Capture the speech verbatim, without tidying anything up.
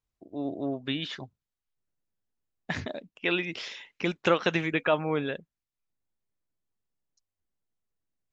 o, o bicho, que ele, que ele troca de vida com a mulher.